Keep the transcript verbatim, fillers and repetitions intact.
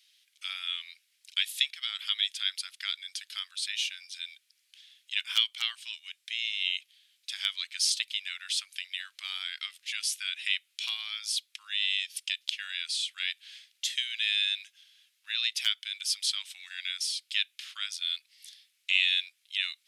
um, I think about how many times I've gotten into conversations and, you know, how powerful it would be to have like a sticky note or something nearby of just that, hey, pause, breathe, get curious, right? Tune in, really tap into some self-awareness, get present, and, you know,